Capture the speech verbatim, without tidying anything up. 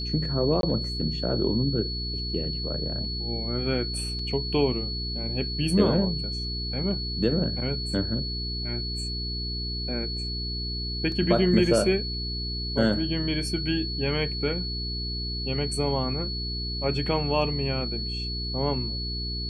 Çünkü hava almak istemiş abi. Onun da ihtiyacı var yani. Oo, evet. Çok doğru. Yani hep biz mi Değil mi? hava alacağız? Değil mi? Değil mi? Evet. Hı hı. Evet. Evet. Peki bir Bak gün mesela birisi bak bir hı. gün birisi bir yemekte yemek zamanı acıkan var mı ya demiş. Tamam mı?